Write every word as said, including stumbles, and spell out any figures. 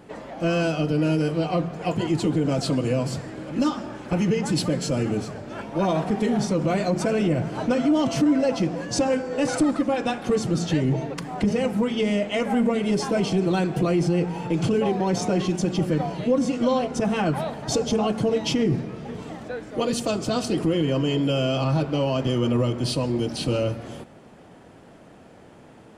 Uh, I don't know. I, I think you're talking about somebody else. No. Have you been to Specsavers? Well, I could do with some, mate, I'll tell you. No, you are a true legend. So, let's talk about that Christmas tune. Because every year, every radio station in the land plays it, including my station, Touch F M. What is it like to have such an iconic tune? Well, it's fantastic, really. I mean, uh, I had no idea when I wrote the song that... Uh,